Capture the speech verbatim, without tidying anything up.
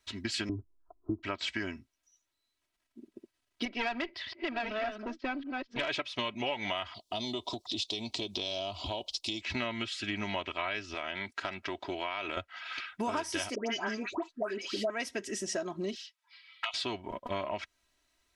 ein bisschen Platz spielen. Geht ihr da mit, dem Andreas Christian? Ja, ich habe es mir heute Morgen mal angeguckt. Ich denke, der Hauptgegner müsste die Nummer drei sein, Canto Corale. Wo äh, hast du es dir denn angeguckt? Weil ich, über RaceBets ist es ja noch nicht. Ach so, äh, auf